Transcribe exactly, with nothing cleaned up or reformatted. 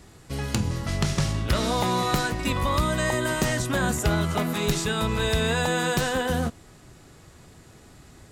לא תיפול אל האש מהשר חפי שמר